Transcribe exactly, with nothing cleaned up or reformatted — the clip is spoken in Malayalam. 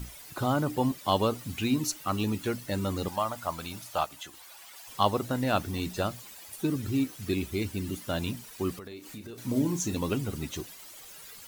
ഖാനൊപ്പം അവർ ഡ്രീംസ് അൺലിമിറ്റഡ് എന്ന നിർമ്മാണ കമ്പനിയും സ്ഥാപിച്ചു. അവർ തന്നെ അഭിനയിച്ച ഫിർ ഭി ദിൽ ഹേ ഹിന്ദുസ്ഥാനി ഉൾപ്പെടെ ഇത് മൂന്ന് സിനിമകൾ നിർമ്മിച്ചു.